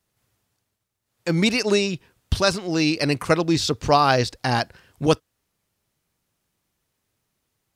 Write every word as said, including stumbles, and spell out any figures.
immediately, pleasantly, and incredibly surprised at what